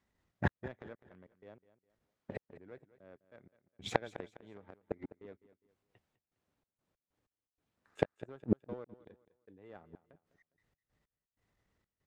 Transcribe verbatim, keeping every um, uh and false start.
خليني اكلمك عن مكان دلوقتي آه، بشتغل تكميل وحاجات تجريبيه فدلوقتي بطور اللي هي عامله